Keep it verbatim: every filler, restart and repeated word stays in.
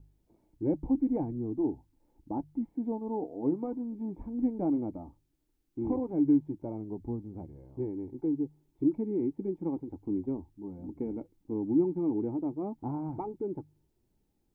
래퍼들이 아니어도 마티스전으로 얼마든지 상생 가능하다. 음. 서로 잘 될 수 있다는 걸 보여준 사례예요. 네네. 그러니까 이제 짐 캐리의 에이스 벤츄라 같은 작품이죠. 뭐예요? 이렇게 그 무명생활 오래 하다가 아. 빵 뜬 작품.